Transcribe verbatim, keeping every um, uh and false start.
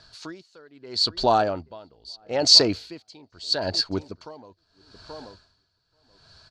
Free thirty day supply on bundles and save fifteen percent with the promo.